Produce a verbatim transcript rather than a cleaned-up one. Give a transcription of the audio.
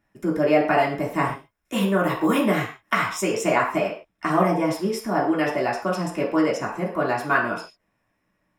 Tutorial para empezar. ¡Enhorabuena! Así se hace. Ahora ya has visto algunas de las cosas que puedes hacer con las manos.